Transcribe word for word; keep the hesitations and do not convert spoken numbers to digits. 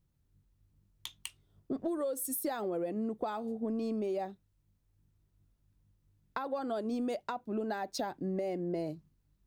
Mkpụrụ osisi a nwere nnukwu ahụhụ n'ime ya. Agwọ nọ n'ime apụl na-acha mmemme.